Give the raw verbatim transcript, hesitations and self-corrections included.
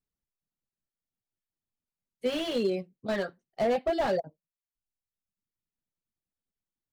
Sí, bueno, eh, después lo hablamos.